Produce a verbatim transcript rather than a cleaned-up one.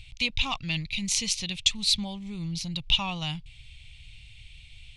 The apartment consisted of two small rooms and a parlour.